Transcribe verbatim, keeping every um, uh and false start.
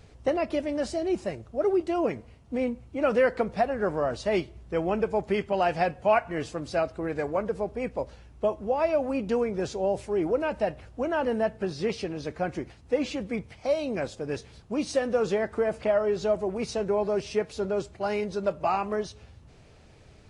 They're not giving us anything. What are we doing? I mean, you know, they're a competitor of ours. Hey, they're wonderful people. I've had partners from South Korea. They're wonderful people. But why are we doing this all free? We're not that. We're not in that position as a country. They should be paying us for this. We send those aircraft carriers over. We send all those ships and those planes and the bombers.